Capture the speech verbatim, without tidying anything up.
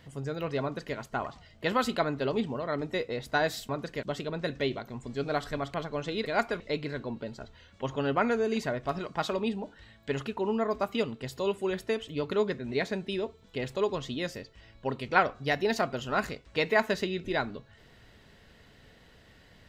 en función de los diamantes que gastabas. Que es básicamente lo mismo, ¿no? Realmente esta es antes que básicamente el payback, en función de las gemas que vas a conseguir, que gastes X recompensas. Pues con el banner de Elizabeth pasa lo mismo, pero es que con una rotación que es todo el full steps, yo creo que tendría sentido que esto lo consiguieses. Porque claro, ya tienes al personaje, ¿qué te hace seguir tirando?